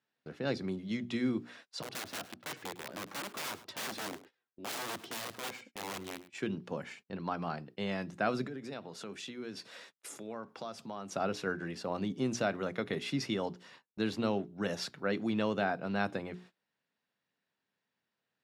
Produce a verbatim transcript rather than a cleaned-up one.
their feelings. I mean, you do sometimes have to push people, and the protocol tells you when you can push and when you shouldn't push, in my mind. And that was a good example. So she was four plus months out of surgery. So on the inside, we're like, okay, she's healed. There's no risk, right? We know that on that thing. If